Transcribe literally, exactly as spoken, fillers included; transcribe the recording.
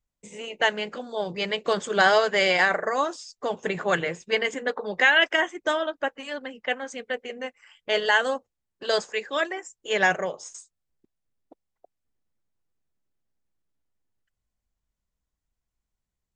Sí, también como viene con su lado de arroz con frijoles. Viene siendo como cada, casi todos los platillos mexicanos siempre tienen el lado, los frijoles y el arroz.